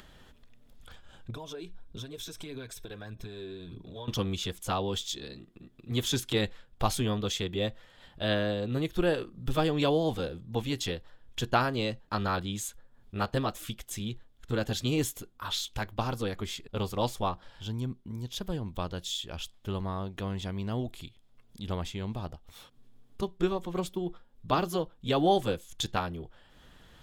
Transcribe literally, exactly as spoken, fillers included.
Gorzej, że nie wszystkie jego eksperymenty łączą mi się w całość, nie wszystkie pasują do siebie. No niektóre bywają jałowe, bo wiecie, czytanie analiz na temat fikcji, która też nie jest aż tak bardzo jakoś rozrosła, że nie, nie trzeba ją badać aż tyloma gałęziami nauki, iloma się ją bada. To bywa po prostu bardzo jałowe w czytaniu.